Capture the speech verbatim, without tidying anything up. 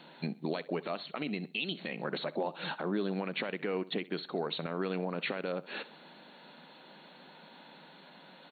like with us, I mean, in anything, we're just like, well, I really want to try to go take this course, and I really want to try to